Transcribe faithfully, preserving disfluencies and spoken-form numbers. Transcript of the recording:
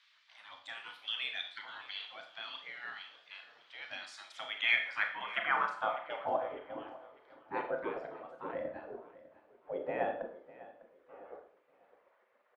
you know, get enough money to tour me with Bill here and, and do this. And so we gave, he's like, well, give me a list of people that you want advertising on the site. And we did.